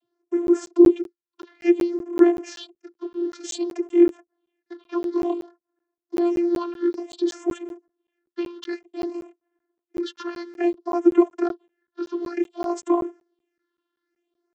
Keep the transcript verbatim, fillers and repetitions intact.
We were schooled, heavy rents, to seem to give, and no wrong. Ninety-one who lost his footing, maintained yellow. He was trying to make by the doctor as the way passed on.